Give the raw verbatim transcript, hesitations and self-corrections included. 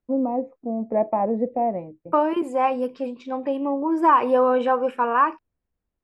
mas com preparos diferentes. Pois é, e aqui a gente não tem munguzá. E eu já ouvi falar